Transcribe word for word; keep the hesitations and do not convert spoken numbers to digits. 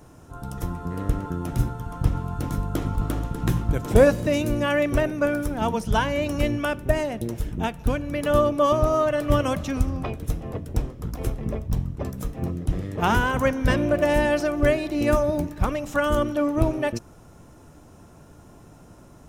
The first thing I remember, I was lying in my bed. I couldn't be no more than one or two. I remember there's a radio coming from the room next